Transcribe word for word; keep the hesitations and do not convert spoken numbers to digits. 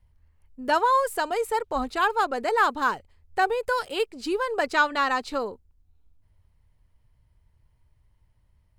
દવાઓ સમયસર પહોંચાડવા બદલ આભાર. તમે તો એક જીવન બચાવનારા છો.